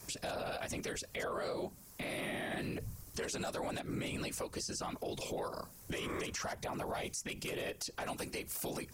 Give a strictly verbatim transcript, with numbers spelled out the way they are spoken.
Uh, I think there's Arrow, and there's another one that mainly focuses on old horror. They they track down the rights, they get it. I don't think they fully